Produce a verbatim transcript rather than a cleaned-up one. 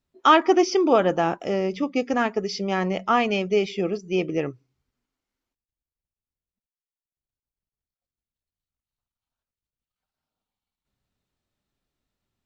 Arkadaşım bu arada, e, çok yakın arkadaşım yani aynı evde yaşıyoruz diyebilirim.